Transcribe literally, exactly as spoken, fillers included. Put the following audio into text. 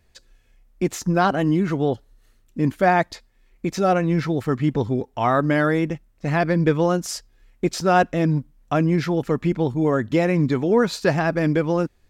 It's not unusual. In fact, it's not unusual for people who are married to have ambivalence. It's not an unusual for people who are getting divorced to have ambivalence.